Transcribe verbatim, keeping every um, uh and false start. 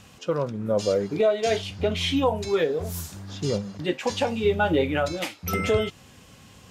처럼 있나봐요. 그게 아니라 그냥 시 연구예요. 시 연구. 이제 초창기에만 얘기를 하면 춘천